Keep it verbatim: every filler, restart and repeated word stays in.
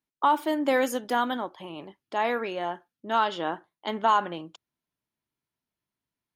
Often there is abdominal pain, diarrhea, nausea, and vomiting.